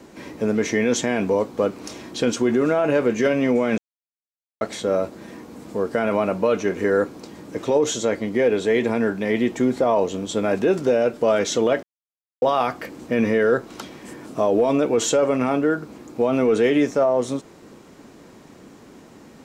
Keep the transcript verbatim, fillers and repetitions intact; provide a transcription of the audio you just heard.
in the machinist's handbook, but since we do not have a genuine box, uh, we're kind of on a budget here. The closest I can get is eight hundred eighty-two thousandths, and I did that by selecting a block in here, uh, one that was seven hundred, one that was eighty thousandths,